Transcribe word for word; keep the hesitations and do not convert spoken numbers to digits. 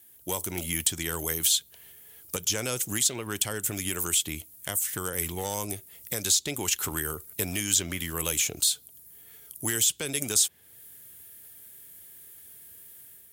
welcoming you to the airwaves. But Jenna recently retired from the university after a long and distinguished career in news and media relations. We are spending this